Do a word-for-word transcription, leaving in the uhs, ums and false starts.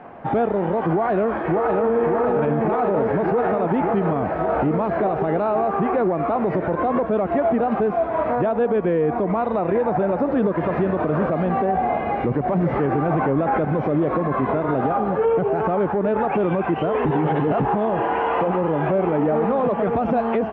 Perro Rottweiler, trenzado, no suelta a la víctima y Máscara Sagrada sigue aguantando, soportando, pero aquí el Tirantes ya debe de tomar las riendas en el asunto y lo que está haciendo precisamente. Lo que pasa es que se me hace que Black Cat no sabía cómo quitarla ya, sabe ponerla pero no quitar, no, cómo romperla ya. No, lo que pasa es